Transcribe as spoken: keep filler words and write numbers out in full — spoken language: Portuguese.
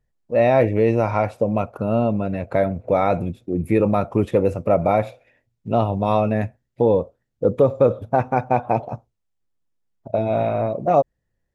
É, às vezes arrasta uma cama, né? Cai um quadro, vira uma cruz de cabeça para baixo. Normal, né? Pô, eu tô. Ah, não.